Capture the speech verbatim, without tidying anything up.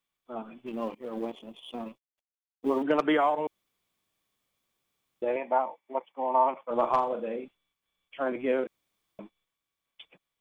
uh, you know, here with us. So we're going to be all over today about what's going on for the holiday, trying to give